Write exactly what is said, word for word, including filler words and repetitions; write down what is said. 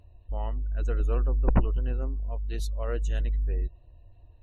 formed as a result of the Platonism of this orogenic phase.